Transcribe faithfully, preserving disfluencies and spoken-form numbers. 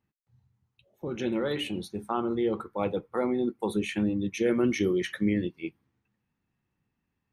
For generations, the family occupied a prominent position in the German Jewish community.